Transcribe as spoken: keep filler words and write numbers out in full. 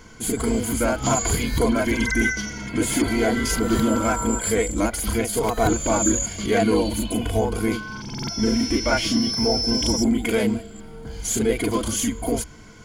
Ce qu'on vous a appris comme la vérité. Le surréalisme deviendra concret, l'abstrait sera palpable, et alors vous comprendrez. Ne luttez pas chimiquement contre vos migraines. Ce n'est que votre subconscient.